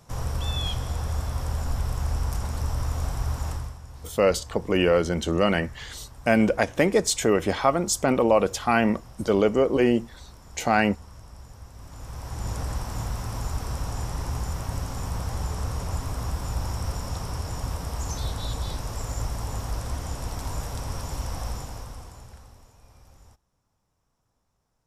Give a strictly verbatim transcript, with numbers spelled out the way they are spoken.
First couple of years into running. And I think it's true, if you haven't spent a lot of time deliberately trying